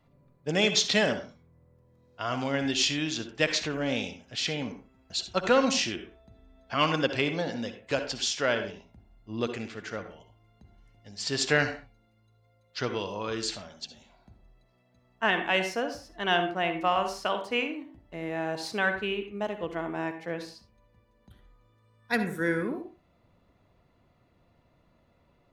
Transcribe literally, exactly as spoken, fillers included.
The name's Tim. I'm wearing the shoes of Dexter Rain, a shame, a gumshoe, pounding the pavement in the guts of striving, looking for trouble. And sister, trouble always finds me. I'm Isis, and I'm playing Vaz Selty, a uh, snarky medical drama actress. I'm Rue.